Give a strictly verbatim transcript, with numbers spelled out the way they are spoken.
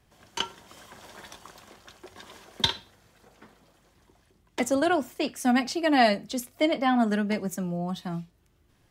It's a little thick, so I'm actually going to just thin it down a little bit with some water.